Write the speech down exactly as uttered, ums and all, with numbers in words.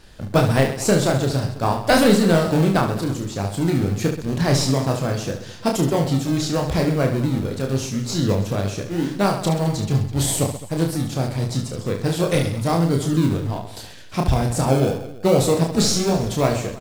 本来胜算就是很高，但是呢，国民党的这个主席啊，朱立伦却不太希望他出来选，他主动提出希望派另外一个立委叫做徐志荣出来选。嗯，那庄中吉就很不爽，他就自己出来开记者会，他就说：“哎、欸，你知道那个朱立伦哈，他跑来找我，跟我说他不希望我出来选。”